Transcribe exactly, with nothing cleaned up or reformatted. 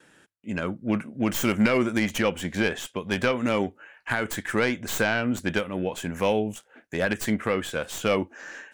you know, would, would sort of know that these jobs exist, but they don't know how to create the sounds. They don't know what's involved, the editing process. So